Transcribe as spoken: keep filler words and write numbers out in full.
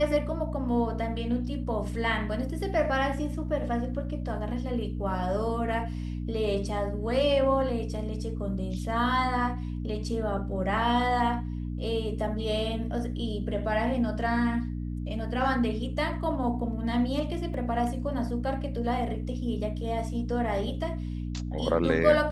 hacer como, como también un tipo flan. Bueno, este se prepara así súper fácil porque tú agarras la licuadora, le echas huevo, le echas leche condensada, leche evaporada, eh, también, o sea, y preparas en otra, en otra bandejita como, como una miel que se prepara así con azúcar que tú la derrites y ella queda así doradita. Y tú Órale. colocas